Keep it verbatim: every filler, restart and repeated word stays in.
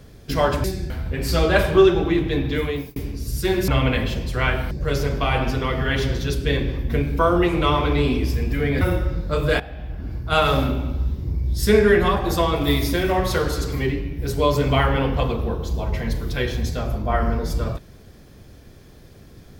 charge. And so that's really what we've been doing since nominations, right? President Biden's inauguration has just been confirming nominees and doing a ton of that. Um, Senator Inhofe is on the Senate Armed Services Committee, as well as Environmental Public Works, a lot of transportation stuff, environmental stuff.